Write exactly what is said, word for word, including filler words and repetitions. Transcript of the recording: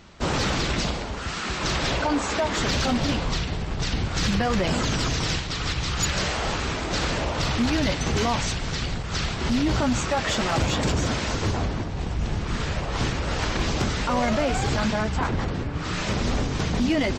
Construction complete. Building. Unit lost. New construction options. Our base is under attack. Unit